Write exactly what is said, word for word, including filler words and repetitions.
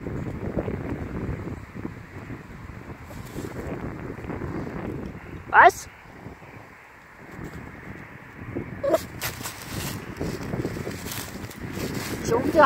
Was? Junge.